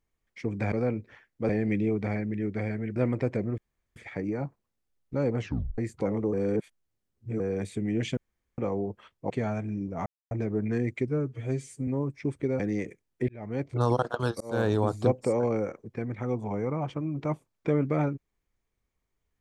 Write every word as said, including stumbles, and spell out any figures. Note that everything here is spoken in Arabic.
شوف ده بدل بدل يعمل ايه، وده هيعمل ايه، وده هيعمل إيه. بدل ما انت تعمله في الحقيقه، لا يا باشا، عايز تعمله سيميوليشن او او كي على ال- على برنامج كده، بحيث انه تشوف كده يعني ايه العمليات. الموضوع يتعمل اه ازاي وهتتم بالظبط، ازاي. اه تعمل حاجه صغيره عشان تعرف تعمل بقى